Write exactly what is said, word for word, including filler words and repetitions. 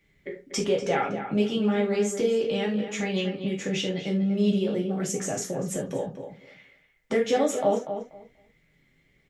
to get down, making my race day and training nutrition immediately more successful and simple. Their gels also